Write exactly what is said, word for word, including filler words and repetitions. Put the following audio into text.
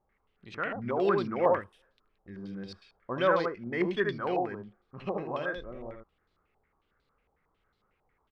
You sure? Nolan North is in this. Or no, wait, Nathan Nolan. What?